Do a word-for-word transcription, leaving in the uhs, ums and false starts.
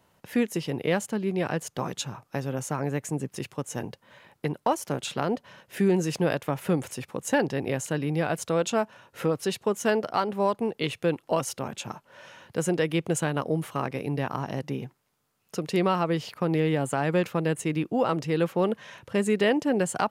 fühlt sich in erster Linie als Deutscher, also das sagen sechsundsiebzig Prozent. In Ostdeutschland fühlen sich nur etwa fünfzig Prozent in erster Linie als Deutscher, vierzig Prozent antworten, ich bin Ostdeutscher. Das sind Ergebnisse einer Umfrage in der A R D. Zum Thema habe ich Cornelia Seibelt von der C D U am Telefon, Präsidentin des